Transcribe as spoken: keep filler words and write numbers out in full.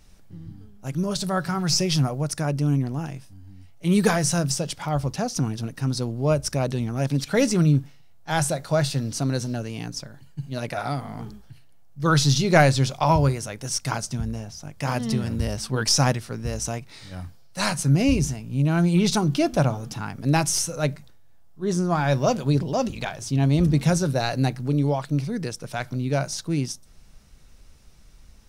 Mm-hmm. Like most of our conversation about what's God doing in your life. Mm-hmm. And you guys have such powerful testimonies when it comes to what's God doing in your life. And it's crazy when you ask that question, someone doesn't know the answer. You're like, oh. Versus you guys, there's always like, this God's doing this. Like, God's mm. doing this. We're excited for this. Like, yeah. That's amazing. You know what I mean? You just don't get that all the time. And that's like reasons why I love it. We love you guys, you know what I mean? Because of that. And like when you're walking through this, the fact when you got squeezed,